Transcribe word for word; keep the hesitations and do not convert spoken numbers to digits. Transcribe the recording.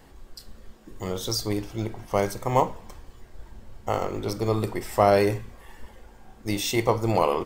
And let's just wait for the liquify to come up. I'm just gonna liquify the shape of the model